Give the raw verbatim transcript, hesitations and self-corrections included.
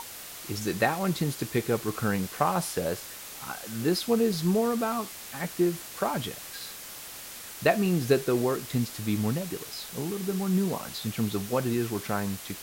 is that that one tends to pick up recurring process. Uh, this one is more about active projects. That means that the work tends to be more nebulous, a little bit more nuanced in terms of what it is we're trying to